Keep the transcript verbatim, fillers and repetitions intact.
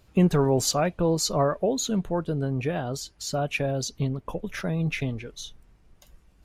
Interval cycles are also important in jazz, such as in Coltrane changes.